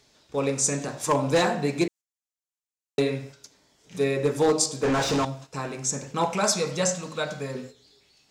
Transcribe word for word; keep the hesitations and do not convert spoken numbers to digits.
polling center. From there, they get the, the, the votes to the national tallying center. Now class, we have just looked at the